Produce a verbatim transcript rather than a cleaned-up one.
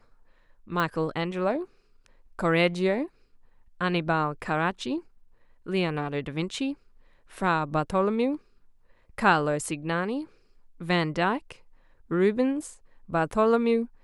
Michelangelo, Correggio, Annibale Carracci, Leonardo da Vinci, Fra Bartolomeo, Carlo Signani, Van Dyck, Rubens, Bartholomew,